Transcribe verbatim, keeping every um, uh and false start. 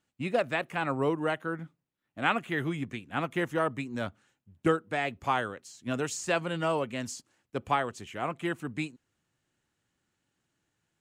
You got that kind of road record, and I don't care who you beat. I don't care if you are beating the dirtbag Pirates. You know, they're seven and oh against the Pirates this year. I don't care if you're beating